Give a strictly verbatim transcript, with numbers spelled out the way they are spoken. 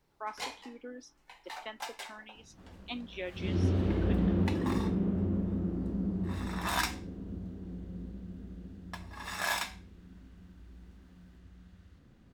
prosecutors, defense attorneys, and judges could complete.